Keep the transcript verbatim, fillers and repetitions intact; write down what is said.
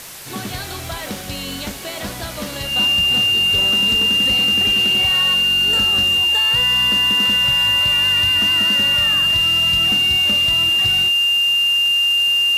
Olhando para o fim, a esperança vão levar. Nosso sonho sempre irá nos dar.